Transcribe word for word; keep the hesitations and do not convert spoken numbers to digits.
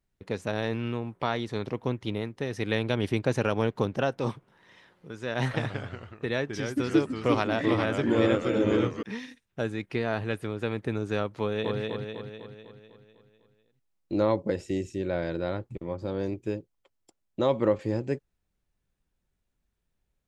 que está en un país o en otro continente, decirle, venga, a mi finca cerramos el contrato. O sea, sería Sería chistoso, pero chistoso, ojalá, pero ojalá se ojalá pudiera, pudiera, pero no. pero no. Así que ah, lastimosamente no se va a poder. poder, poder, poder, poder. No, pues sí, sí, la verdad, lastimosamente. No, pero fíjate